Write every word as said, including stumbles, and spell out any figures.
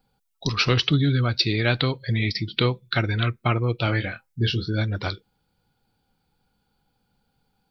Cursó estudios de bachillerato en el Instituto Cardenal Pardo Tavera de su ciudad natal.